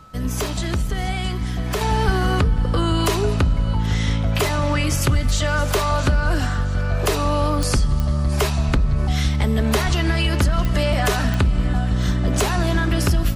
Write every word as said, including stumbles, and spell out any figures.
And such a thing, ooh, can we switch up all the rules and imagine a utopia? Darling, I'm just so